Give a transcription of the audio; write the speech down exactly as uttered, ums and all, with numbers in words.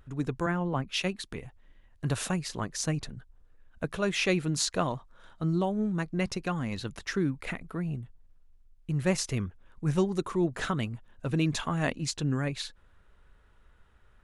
with a brow like Shakespeare and a face like Satan, a close-shaven skull and long magnetic eyes of the true cat green. Invest him with all the cruel cunning of an entire Eastern race.